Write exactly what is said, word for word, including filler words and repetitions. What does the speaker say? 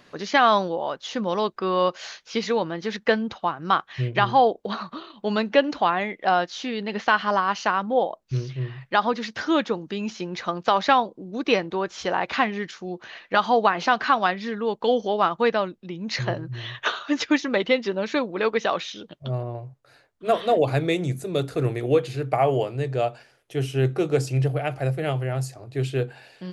我就像我去摩洛哥，其实我们就是跟团嘛，然嗯嗯后我我们跟团呃去那个撒哈拉沙漠，嗯嗯然后就是特种兵行程，早上五点多起来看日出，然后晚上看完日落，篝火晚会到凌晨，嗯嗯。然后就是每天只能睡五六个小时。哦，那那我还没你这么特种兵，我只是把我那个就是各个行程会安排的非常非常详，就是